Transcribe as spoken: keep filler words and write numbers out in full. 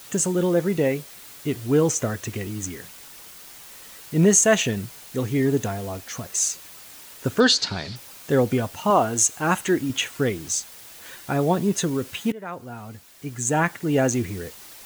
Practice a little every day, it will start to get easier. In this session, you'll hear the dialogue twice. The first time, there will be a pause after each phrase. I want you to repeat it out loud exactly as you hear it.